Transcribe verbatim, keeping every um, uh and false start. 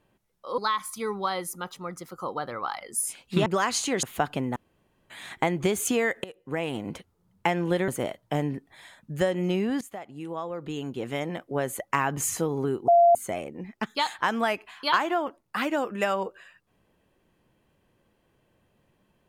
last year was much more difficult weather-wise. Yeah, last year's fucking nuts. And this year it rained, and literally was it. And the news that you all were being given was absolutely insane. Yep. I'm like, yep. I don't, I don't know.